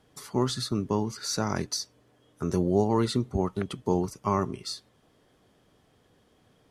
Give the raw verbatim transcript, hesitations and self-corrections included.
forces on both sides, and the war is important to both armies.